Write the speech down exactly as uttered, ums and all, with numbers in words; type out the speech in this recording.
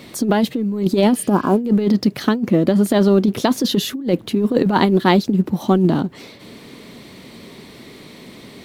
Zum Beispiel Molières Der eingebildete Kranke. Das ist ja so die klassische Schullektüre über einen reichen Hypochonder.